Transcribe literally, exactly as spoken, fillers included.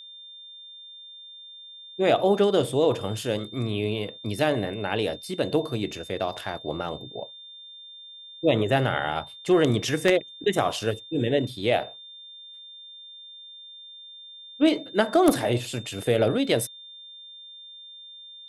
对，欧洲的所有城市，你你在哪哪里啊？基本都可以直飞到泰国曼谷。对，你在哪儿啊？就是你直飞一个小时绝对没问题。瑞那更才是直飞了，瑞典